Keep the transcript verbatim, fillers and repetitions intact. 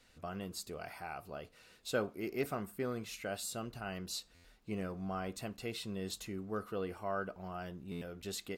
abundance do I have? Like, so if I'm feeling stressed, sometimes, you know, my temptation is to work really hard on, you know, just get